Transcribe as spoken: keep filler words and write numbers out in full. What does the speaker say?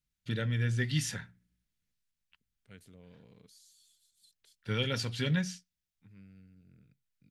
Pirámides de Giza. Pues los... ¿Te doy las opciones? mm,